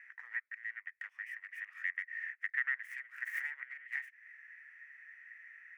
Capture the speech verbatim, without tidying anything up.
קרה פנימה בתוך היישובים שלכם, וכמה אנשים חסרי אונים יש.